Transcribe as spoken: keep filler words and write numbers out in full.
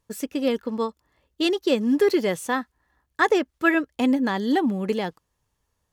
Music കേൾക്കുമ്പോ എനിക്ക് എന്തൊരു രസാ. അത് എപ്പഴും എന്നെ നല്ല മൂഡിലാക്കും.